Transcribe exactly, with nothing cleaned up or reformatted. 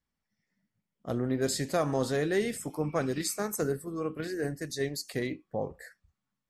All'Università Moseley fu compagno di stanza del futuro presidente James K. Polk.